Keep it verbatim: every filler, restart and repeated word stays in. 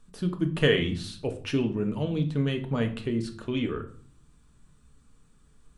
took the case of children only to make my case clearer.